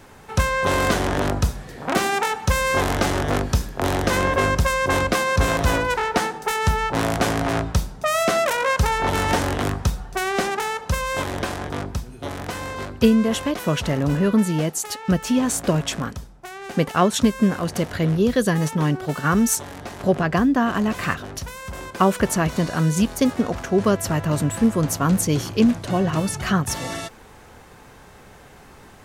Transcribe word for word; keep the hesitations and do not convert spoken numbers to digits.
In der Spätvorstellung hören Sie jetzt Matthias Deutschmann mit Ausschnitten aus der Premiere seines neuen Programms Propaganda à la carte, aufgezeichnet am siebzehnten Oktober zweitausendfünfundzwanzig im Tollhaus Karlsruhe.